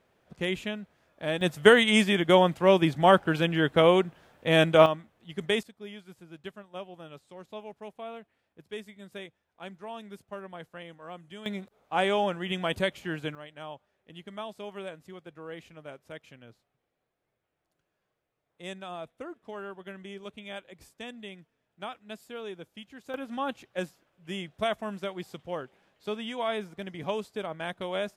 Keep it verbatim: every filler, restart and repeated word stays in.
application, and it's very easy to go and throw these markers into your code, and um, you can basically use this as a different level than a source level profiler. It's basically going to say, I'm drawing this part of my frame, or I'm doing I O and reading my textures in right now, and you can mouse over that and see what the duration of that section is. In uh, third quarter, we're going to be looking at extending not necessarily the feature set as much as the platforms that we support. So the U I is going to be hosted on Mac O S,